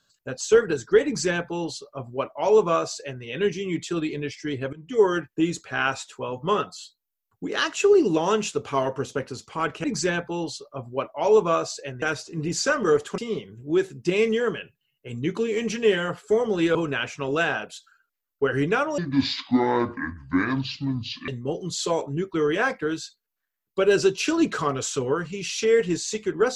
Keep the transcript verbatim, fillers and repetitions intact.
that served as great examples of what all of us and the energy and utility industry have endured these past twelve months. We actually launched the Power Perspectives podcast examples of what all of us and the guest in December of twenty eighteen with Dan Yerman, a nuclear engineer formerly of National Labs, where he not only described advancements in molten salt nuclear reactors, but as a chili connoisseur, he shared his secret recipe